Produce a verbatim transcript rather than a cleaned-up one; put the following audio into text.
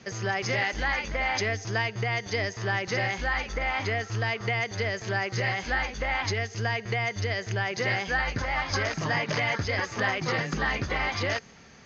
Just like that, like that, just like that, just like that, like that, just like that, just like that, like that, just like that, just like that, like that, just like that, just like, just like that, just.